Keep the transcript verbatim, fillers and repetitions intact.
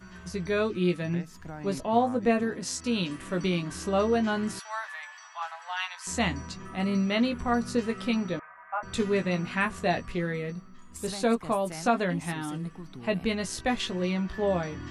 ago even, was all the better esteemed for being slow and unswerving on a line of scent, and in many parts of the kingdom, up to within half that period, the so-called Southern Hound had been especially employed.